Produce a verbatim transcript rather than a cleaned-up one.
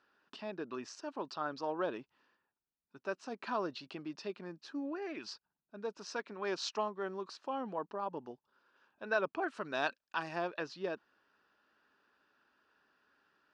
candidly several times already, that that psychology can be taken in two ways, and that the second way is stronger and looks far more probable, and that apart from that, I have as yet